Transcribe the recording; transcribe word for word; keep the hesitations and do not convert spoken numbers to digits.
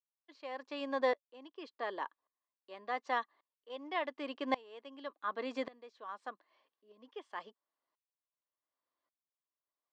Share ചെയ്യുന്നത് എനിക്കിഷ്ടല്ല. എന്താച്ചാ എന്റെ അടുത്തിരിക്കുന്ന ഏതെങ്കിലും അപരിചിതന്റെ ശ്വാസം എനിക്ക് സഹി